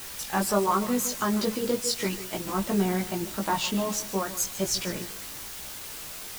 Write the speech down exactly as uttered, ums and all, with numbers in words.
as the longest undefeated streak in North American professional sports history.